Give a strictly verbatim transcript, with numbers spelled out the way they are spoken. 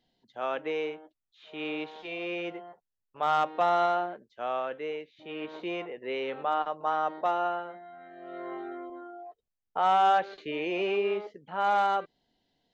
ঝরে শিশির মাপা ঝরে শিশির রে মা মাপা আশিস ধাপ